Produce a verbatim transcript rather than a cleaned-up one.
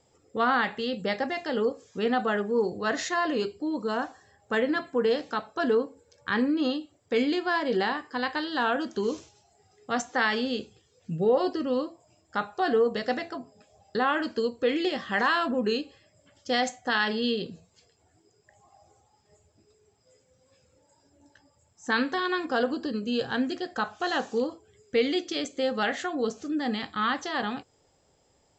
వాటి బెకబెకలు వినబడవు. వర్షాలు ఎక్కువగా పడినప్పుడే కప్పలు అన్నీ పెళ్లివారిలా కలకల్లాడుతూ వస్తాయి. బోదురు కప్పలు బెకబెకలాడుతూ పెళ్లి హడావుడి చేస్తాయి. సంతానం కలుగుతుంది. అందుకే కప్పలకు పెళ్లి చేస్తే వర్షం వస్తుందనే ఆచారం